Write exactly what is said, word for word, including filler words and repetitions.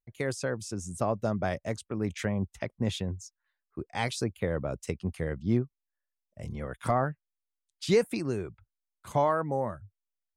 care services, it's all done by expertly trained technicians who actually care about taking care of you and your car. Jiffy Lube, car more.